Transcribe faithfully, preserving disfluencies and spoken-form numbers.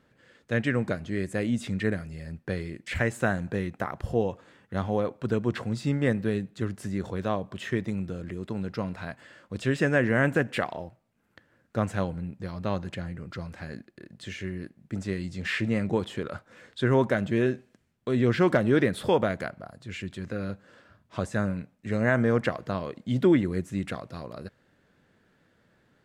但这种感觉也在疫情这两年被拆散、被打破，然后不得不重新面对，就是自己回到不确定的流动的状态。我其实现在仍然在找刚才我们聊到的这样一种状态，就是并且已经十年过去了，所以说我感觉我有时候感觉有点挫败感吧，就是觉得好像仍然没有找到，一度以为自己找到了。